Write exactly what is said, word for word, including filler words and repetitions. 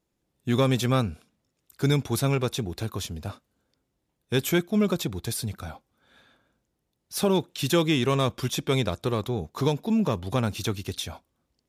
유감이지만 그는 보상을 받지 못할 것입니다. 애초에 꿈을 갖지 못했으니까요. 서로 기적이 일어나 불치병이 낫더라도 그건 꿈과 무관한 기적이겠지요.